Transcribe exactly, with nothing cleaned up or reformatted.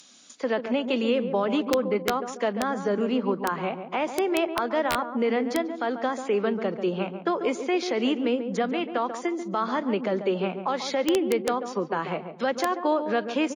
रखने के लिए बॉडी को डिटॉक्स करना जरूरी होता है। ऐसे में अगर आप निरंजन फल का सेवन करते हैं तो इससे शरीर में जमे टॉक्सिन्स बाहर निकलते हैं और शरीर डिटॉक्स होता है। त्वचा को रखे